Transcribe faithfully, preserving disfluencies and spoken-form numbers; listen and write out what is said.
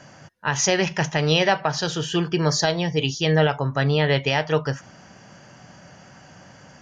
Aceves Castañeda pasó sus últimos años dirigiendo la compañía de teatro que fundó.